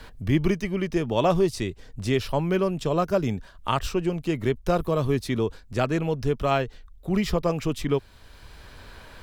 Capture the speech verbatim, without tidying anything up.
বিবৃতিগুলিতে বলা হয়েছে যে, সম্মেলন চলাকালীন আটশো জনকে গ্রেপ্তার করা হয়েছিল, যাদের মধ্যে প্রায় কুড়ি শতাংশ ছিল